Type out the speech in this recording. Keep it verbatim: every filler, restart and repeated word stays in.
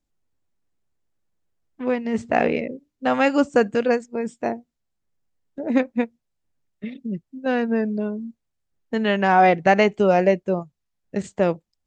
Bueno, está bien. No me gustó tu respuesta. No, no, no. No, no, no. A ver, dale tú, dale tú. Stop.